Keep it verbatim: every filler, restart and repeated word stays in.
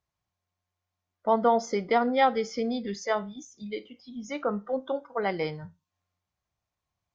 Pendant ses dernières décennies de service, il est utilisé comme ponton pour la laine.